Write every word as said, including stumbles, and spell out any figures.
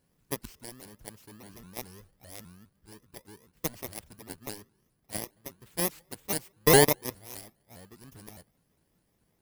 fix them when it comes to losing money. Um, things will have to do with me. Uh, but the first, the first board that we had, uh, the internet,